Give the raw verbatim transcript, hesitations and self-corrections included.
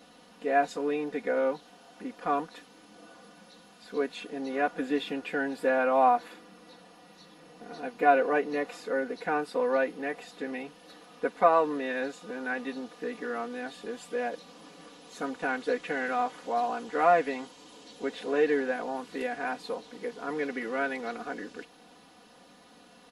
gasoline to go, be pumped. Switch in the up position turns that off. Uh, I've got it right next, or the console right next to me. The problem is, and I didn't figure on this, is that sometimes I turn it off while I'm driving, which later that won't be a hassle because I'm going to be running on one hundred percent.